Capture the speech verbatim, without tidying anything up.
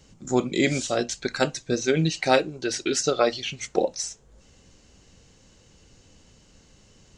wurden ebenfalls bekannte Persönlichkeiten des österreichischen Sports.